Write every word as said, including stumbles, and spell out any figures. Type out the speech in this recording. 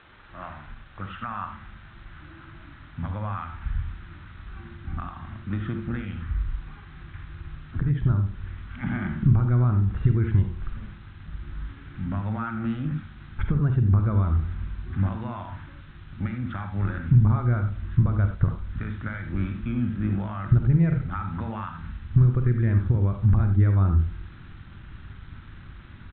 Krishna, Bhagavan, the Supreme. Krishna, Bhagavan, Всевышний. Bhagavan means? Что значит Bhagavan? Bhaga means opulence. Bhaga – богатство. Just like we use the word Например, Bhagavan. Мы употребляем слово Бхагьяван.